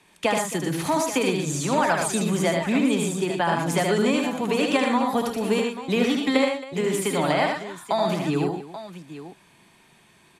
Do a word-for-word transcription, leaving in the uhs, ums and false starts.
podcast de France Télévisions. Alors s'il vous a plu, n'hésitez pas à vous abonner. Vous pouvez également retrouver les replays de C'est dans l'air en vidéo.